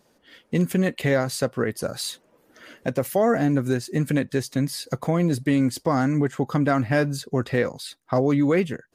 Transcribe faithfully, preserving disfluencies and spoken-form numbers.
Infinite chaos separates us. At the far end of this infinite distance, a coin is being spun, which will come down heads or tails. How will you wager?